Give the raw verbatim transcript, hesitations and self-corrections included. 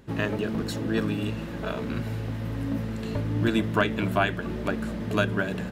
and yet looks really, um, really bright and vibrant, like blood red.